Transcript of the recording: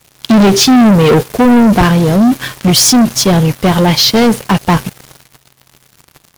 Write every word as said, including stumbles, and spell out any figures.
Il est inhumé au columbarium du cimetière du Père-Lachaise à Paris.